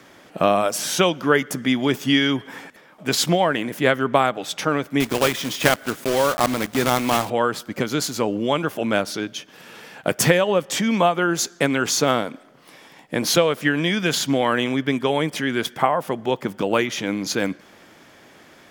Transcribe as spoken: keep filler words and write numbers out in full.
Uh, so great to be with you this morning. If you have your Bibles, turn with me Galatians chapter four. I'm going to get on my horse because this is a wonderful message. A tale of two mothers and their son. And so if you're new this morning, we've been going through this powerful book of Galatians, and